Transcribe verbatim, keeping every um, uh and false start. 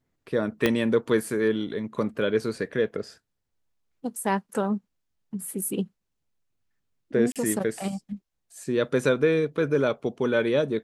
que van teniendo pues el encontrar esos secretos. Exacto. Sí, sí. Entonces Eso sí, pues sorprende. sí, a pesar de, pues, de la popularidad, yo